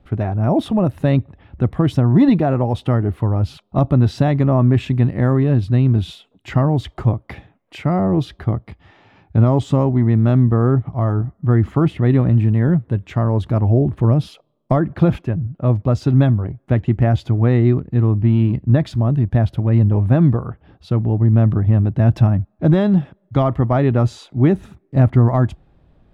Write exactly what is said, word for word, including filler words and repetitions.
for that. And I also want to thank the person that really got it all started for us up in the Saginaw, Michigan area. His name is Charles Cook. Charles Cook. And also we remember our very first radio engineer that Charles got a hold for us, Art Clifton of blessed memory. In fact, he passed away. It'll be next month. He passed away in November. So we'll remember him at that time. And then God provided us with, after Art's